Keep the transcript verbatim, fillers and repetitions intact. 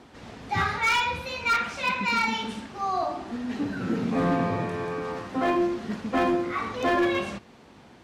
Zahrajmy si na křepeličku. A ty budeš